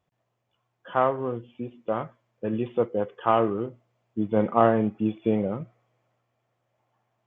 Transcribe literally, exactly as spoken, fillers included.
Carroll's sister, Elizabeth Carroll, is an R and B singer.